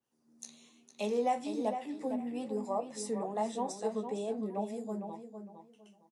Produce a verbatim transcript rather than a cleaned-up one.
Elle est la ville la plus polluée d'Europe selon l'Agence européenne de l'environnement.